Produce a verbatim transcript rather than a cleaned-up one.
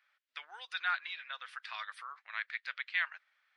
The world did not need another photographer when I picked up a camera.